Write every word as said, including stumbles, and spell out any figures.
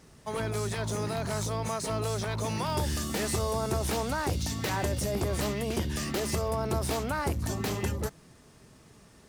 Illusion to the console, my solution, come on. It's a wonderful night, gotta take it from me. It's a wonderful night, come on.